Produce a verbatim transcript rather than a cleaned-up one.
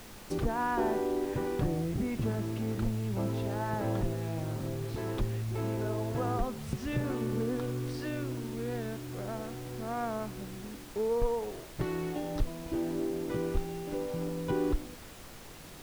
Baby, just give me one chance. You know I'll do it, do it right. Oh.